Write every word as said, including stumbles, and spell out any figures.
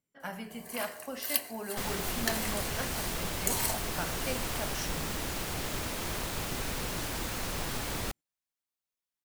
avait été approché pour le rôle finalement interprété par Kate Capshaw.